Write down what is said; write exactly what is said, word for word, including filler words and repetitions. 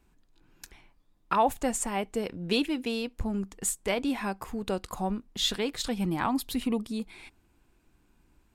auf der Seite w w w punkt steady h q punkt com slash ernährungspsychologie